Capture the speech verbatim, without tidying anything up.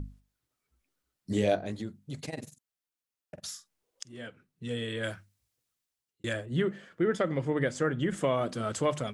Yeah, and you you can't. Yeah, yeah, yeah, yeah. Yeah, you. We were talking before we got started. You fought uh, twelve times.